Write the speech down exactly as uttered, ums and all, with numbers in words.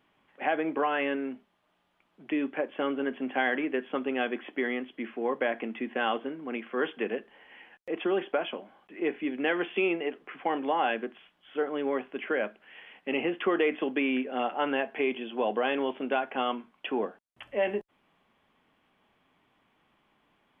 having Brian do Pet Sounds in its entirety, that's something I've experienced before back in two thousand when he first did it. It's really special. If you've never seen it performed live, it's certainly worth the trip. And his tour dates will be uh, on that page as well, brian wilson dot com tour. And